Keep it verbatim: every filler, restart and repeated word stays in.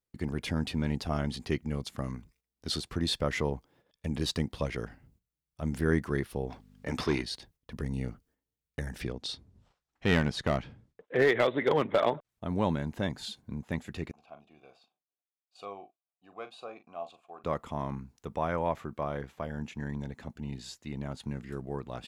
you can return to many times and take notes from. This was pretty special and a distinct pleasure. I'm very grateful and pleased to bring you Aaron Fields. Hey, Aaron, it's Scott. Hey, how's it going, pal? I'm well, man. Thanks. And thanks for taking the time to do this. So, your website, nozzle ford dot com, the bio offered by Fire Engineering that accompanies the announcement of your award last